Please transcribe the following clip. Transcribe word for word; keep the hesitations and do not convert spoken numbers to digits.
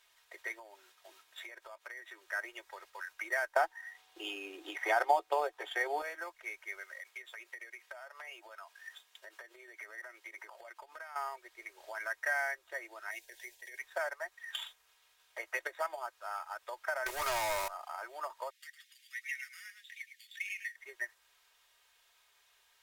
que tengo un, un cierto aprecio, un cariño por, por el pirata, y, y se armó todo este revuelo que, que empiezo a interiorizarme, y bueno, entendí de que Belgrano tiene que jugar con Brown, que tiene que jugar en la cancha, y bueno, ahí empecé a interiorizarme. Este, empezamos a, a, a tocar algunos algunos cosas, si es posible, si es